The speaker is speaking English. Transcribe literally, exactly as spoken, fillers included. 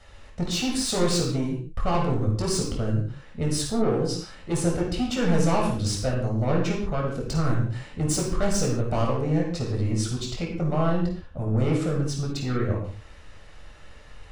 The chief source of the problem of discipline in schools is that the teacher has often to spend the larger part of the time in suppressing the bodily activities which take the mind away from its material.